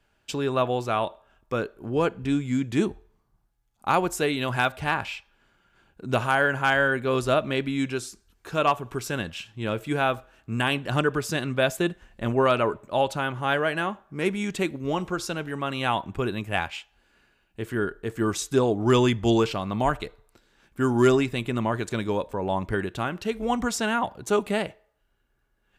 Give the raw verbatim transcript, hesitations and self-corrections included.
Actually levels out, but what do you do? I would say, you know, have cash. The higher and higher it goes up, maybe you just cut off a percentage. You know, if you have one hundred percent invested and we're at an all-time high right now, maybe you take one percent of your money out and put it in cash. If you're if you're still really bullish on the market. If you're really thinking the market's going to go up for a long period of time, take one percent out. It's okay.